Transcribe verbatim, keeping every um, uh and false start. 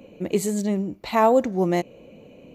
is an empowered woman